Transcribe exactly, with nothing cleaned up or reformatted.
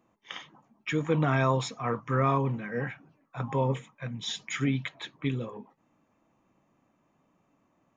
Juveniles are browner above and streaked below.